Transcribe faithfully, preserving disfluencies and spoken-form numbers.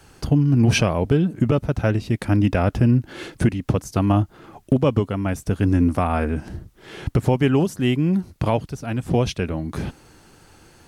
Nusche-Aubel, überparteiliche Kandidatin für die Potsdamer Oberbürgermeisterinnenwahl. Bevor wir loslegen, braucht es eine Vorstellung.